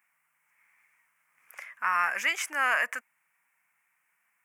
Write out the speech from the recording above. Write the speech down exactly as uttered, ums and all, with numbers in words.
А женщина это